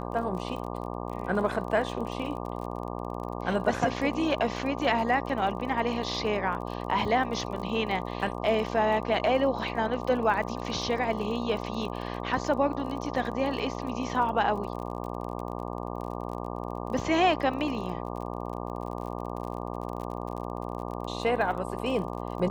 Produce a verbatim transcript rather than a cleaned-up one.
خدتها ومشيت، انا ما خدتهاش ومشيت، انا بس دخلت افرضي افرضي اهلها كانوا قلبين عليها الشارع، اهلها مش من هنا، أنا آه فقالوا احنا هنفضل قاعدين في الشارع اللي هي فيه. حاسه برضو ان انت تاخديها الاسم دي صعبه قوي، بس هي كملي يعني. الشارع بس فين؟ من